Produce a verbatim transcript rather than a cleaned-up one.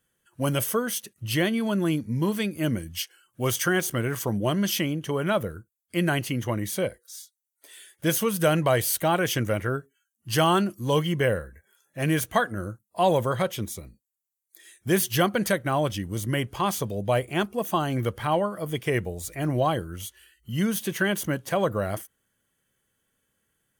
When the first genuinely moving image was transmitted from one machine to another in nineteen twenty-six. This was done by Scottish inventor John Logie Baird and his partner Oliver Hutchinson. This jump in technology was made possible by amplifying the power of the cables and wires used to transmit telegraph